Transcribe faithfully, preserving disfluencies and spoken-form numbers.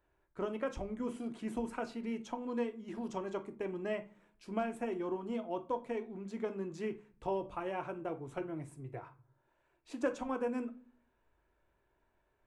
그러니까 정 교수 기소 사실이 청문회 이후 전해졌기 때문에 주말 새 여론이 어떻게 움직였는지 더 봐야 한다고 설명했습니다. 실제 청와대는